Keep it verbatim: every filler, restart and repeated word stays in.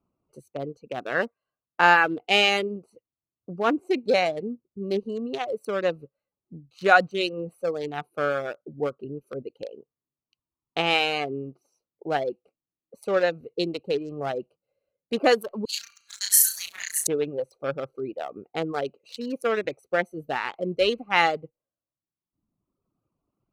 to spend together. Um, and once again, Nehemia is sort of judging Celaena for working for the king. And, like, sort of indicating, like, because Celaena is doing this for her freedom. And, like, she sort of expresses that. And they've had